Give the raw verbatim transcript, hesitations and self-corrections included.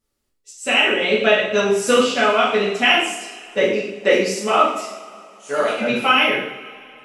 Saturday, but they'll still show up in a test that you that you smoked. Sure. You can be fired.